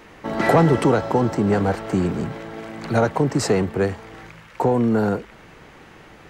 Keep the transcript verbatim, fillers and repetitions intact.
Quando tu racconti Mia Martini, la racconti sempre con